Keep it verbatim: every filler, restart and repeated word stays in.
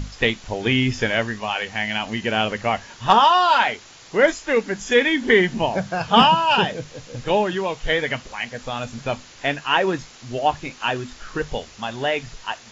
state police and everybody hanging out. We get out of the car. Hi! We're stupid city people. Hi! Go, are you okay? They got blankets on us and stuff. And I was walking. I was crippled. My legs, I,